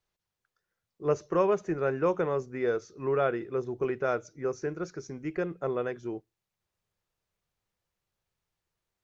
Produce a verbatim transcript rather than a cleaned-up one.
Les proves tindran lloc en els dies, l'horari, les localitats i els centres que s'indiquen en l'annex u.